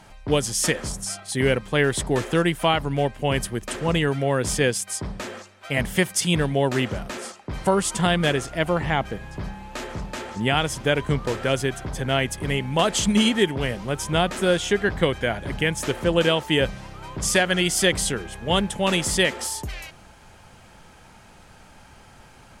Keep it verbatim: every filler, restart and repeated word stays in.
was assists. So you had a player score thirty-five or more points with twenty or more assists and fifteen or more rebounds. First time that has ever happened. And Giannis Antetokounmpo does it tonight in a much-needed win. Let's not uh, sugarcoat that. Against the Philadelphia seventy-sixers, one twenty-six